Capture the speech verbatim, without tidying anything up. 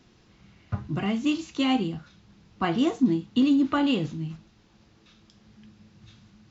Бразильский орех полезный или не полезный?